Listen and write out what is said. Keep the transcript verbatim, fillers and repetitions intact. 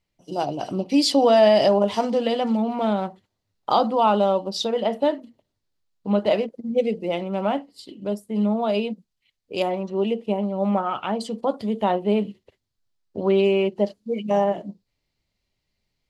لا لا مفيش. هو هو الحمد لله لما هم قضوا على بشار الاسد، هما تقريبا هرب يعني ما ماتش، بس ان هو ايه، يعني بيقولك يعني هم عاشوا فترة عذاب وتفكير.